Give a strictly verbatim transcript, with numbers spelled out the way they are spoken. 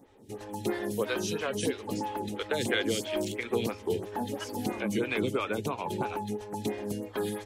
我再试一下这个吧，这戴起来就要轻轻松很多，感觉哪个表带更好看呢？